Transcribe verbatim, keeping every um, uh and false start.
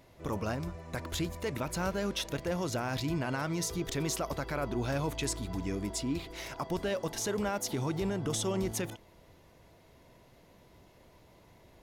Problém? Tak přijďte dvacátého čtvrtého září na náměstí Přemysla Otakara druhého. v Českých Budějovicích a poté od sedmnácti hodin do Solnice v